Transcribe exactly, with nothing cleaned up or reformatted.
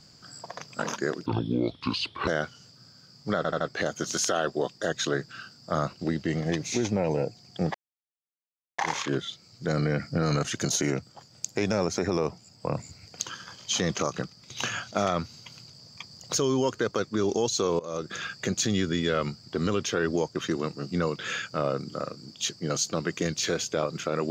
Right there, we're going to walk this path. Not, not a path, it's a sidewalk, actually. Uh, we being, hey, where's Nyla at? Mm. There she is, down there. I don't know if you can see her. Hey, Nyla, say hello. Well, she ain't talking. Um, so we walked that, but we'll also uh, continue the um, the military walk, if you will. You know, uh, uh, you know, stomach in, chest out, and try to walk.